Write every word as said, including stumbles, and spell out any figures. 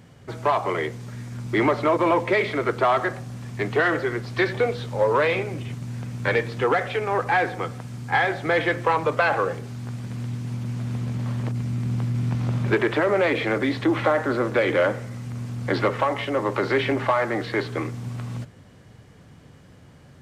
Properly. We must know the location of the target in terms of its distance or range and its direction or azimuth as measured from the battery. The determination of these two factors of data is the function of a position finding system.